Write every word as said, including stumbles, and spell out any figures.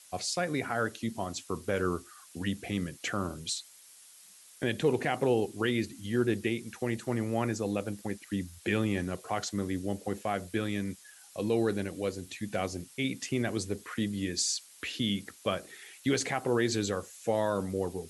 slightly higher coupons for better repayment terms. And the total capital raised year to date in twenty twenty-one is eleven point three billion dollars, approximately one point five billion dollars lower than it was in two thousand eighteen. That was the previous peak, but U S capital raises are far more